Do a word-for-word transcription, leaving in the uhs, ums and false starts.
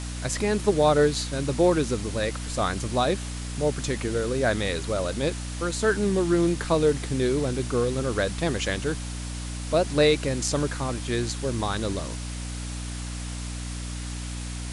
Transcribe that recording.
I scanned the waters and the borders of the lake for signs of life, more particularly, I may as well admit, for a certain maroon-colored canoe and a girl in a red tam-o'-shanter, but lake and summer cottages were mine alone.